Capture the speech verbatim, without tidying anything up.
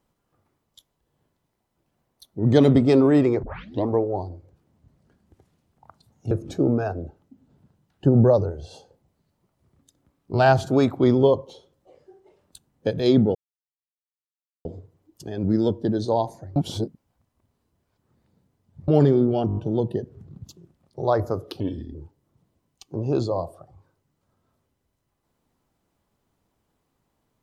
We're going to begin reading it. Number one. You have two men, two brothers. Last week we looked at Abel, and we looked at his offerings. This morning we wanted to look at the life of Cain and his offering.